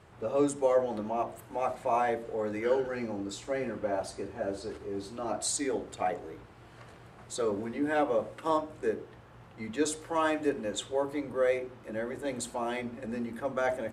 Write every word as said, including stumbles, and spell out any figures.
The hose barb on the Mach five or the O-ring on the strainer basket has is not sealed tightly. So when you have a pump that you just primed it and it's working great and everything's fine, and then you come back in a